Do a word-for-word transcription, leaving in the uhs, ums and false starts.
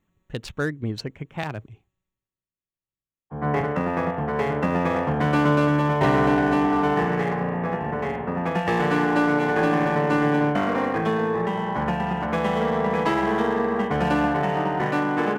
Pittsburgh Music Academy.